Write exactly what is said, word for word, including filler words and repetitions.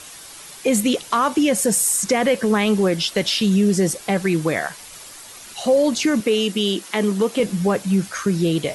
is the obvious aesthetic language that she uses everywhere. Hold your baby and look at what you've created.